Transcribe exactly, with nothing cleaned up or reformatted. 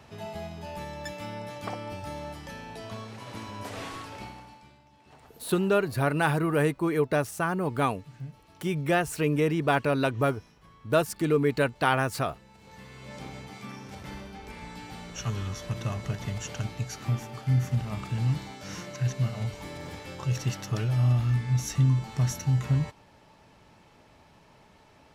सुन्दर झरनाहरू रहेको एउटा सानो गाउँ किग्गा शृङ्गेरीबाट लगभग दस किलोमिटर टाढा छ। Schade, dass man da bei dem Stand nichts kaufen kann von der Arena. Da hätte man auch richtig toll äh, was hinbasteln können.